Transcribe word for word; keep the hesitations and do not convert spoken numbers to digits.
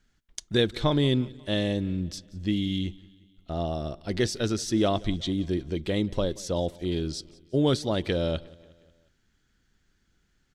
they've come in and the, uh, I guess as a C R P G, the, the gameplay itself is almost like a,